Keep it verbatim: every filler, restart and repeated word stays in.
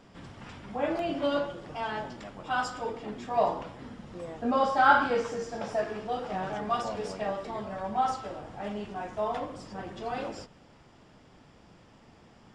When we look at postural control, the most obvious systems that we look at are musculoskeletal and neuromuscular. I need my bones, my joints,